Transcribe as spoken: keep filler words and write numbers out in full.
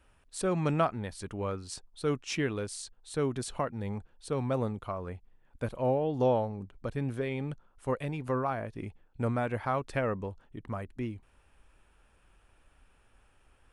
So monotonous it was, so cheerless, so disheartening, so melancholy, that all longed, but in vain, for any variety, no matter how terrible it might be.